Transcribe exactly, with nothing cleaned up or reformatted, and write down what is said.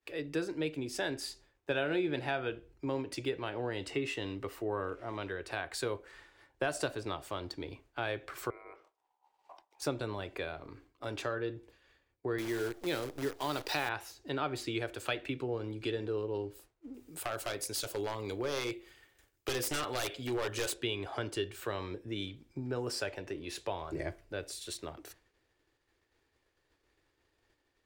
it doesn't make any sense that I don't even have a moment to get my orientation before I'm under attack. So that stuff is not fun to me. I prefer something like um, Uncharted, where you're, you know, you're on a path, and obviously you have to fight people and you get into little firefights and stuff along the way, but it's not like you are just being hunted from the millisecond that you spawn. Yeah. That's just not